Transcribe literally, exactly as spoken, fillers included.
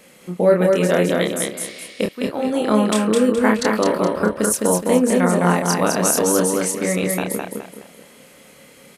on board with these arguments. If we only own truly practical or purposeful things in our lives, what a soulless experience that would be.